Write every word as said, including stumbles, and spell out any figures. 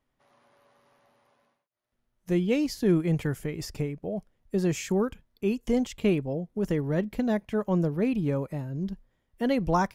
The Yaesu interface cable is a short eighth inch cable with a red connector on the radio end and a black